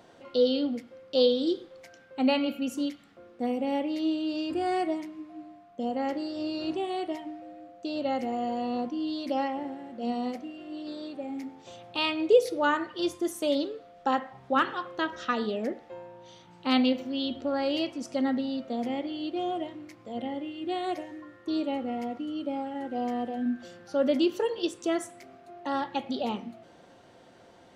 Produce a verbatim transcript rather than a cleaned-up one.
A, A, and then if we see da-da-dee-da-dum, da-da-dee-da-dum, dee-da-da-dee-da-da-dee-da. And this one is the same but one octave higher. And if we play it, it's gonna be da-da-dee-da-dum, da-da-dee-da-dum, dee-da-da-dee-da-da-dum. So the difference is just uh, at the end.